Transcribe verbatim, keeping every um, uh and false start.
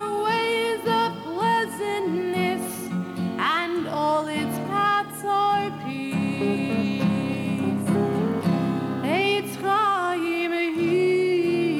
ways of pleasantness, and all its paths are peace. Eitz Chaim Hi.